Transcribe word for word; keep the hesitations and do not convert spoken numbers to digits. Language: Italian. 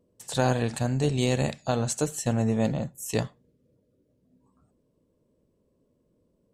Estrarre il candeliere alla stazione di Venezia.